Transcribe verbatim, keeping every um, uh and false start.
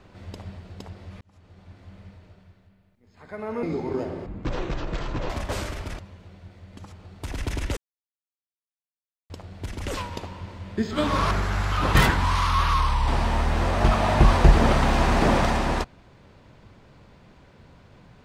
魚のいい俺ら。一番